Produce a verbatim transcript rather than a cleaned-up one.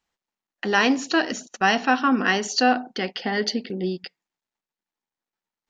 Leinster ist zweifacher Meister der Celtic League.